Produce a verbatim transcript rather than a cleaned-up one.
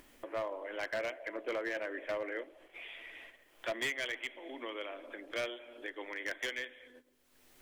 Dado en la cara, que no te lo habían avisado, Leo. También al equipo uno de la Central de Comunicaciones,